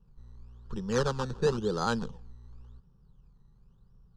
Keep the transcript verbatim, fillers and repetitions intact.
Primer amanecer del año.